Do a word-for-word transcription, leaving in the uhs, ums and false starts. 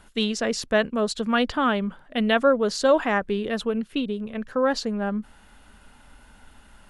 these I spent most of my time, and never was so happy as when feeding and caressing them.